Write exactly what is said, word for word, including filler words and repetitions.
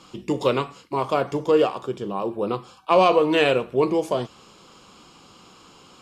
tuka na ma ka tuka ya akati la wana awa ba ngere ponto fa